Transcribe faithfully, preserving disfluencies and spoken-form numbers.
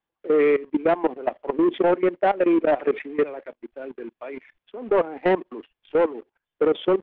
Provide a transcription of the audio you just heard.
eh, digamos, de las provincias orientales e ir a residir a la capital del país. Son dos ejemplos solo, pero son